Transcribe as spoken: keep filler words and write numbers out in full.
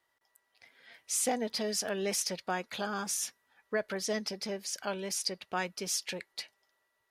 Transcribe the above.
Senators are listed by class; representatives are listed by district.